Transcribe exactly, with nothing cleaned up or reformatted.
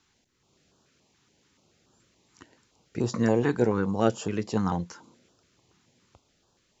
песня аллегровой младший лейтенант.